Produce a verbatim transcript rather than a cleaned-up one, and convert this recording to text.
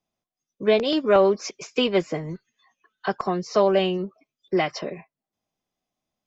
Rennie wrote Stevenson a consoling letter.